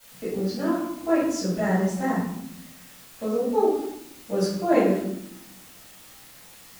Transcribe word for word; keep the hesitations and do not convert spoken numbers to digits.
It was not quite so bad as that, for the wolf was quite a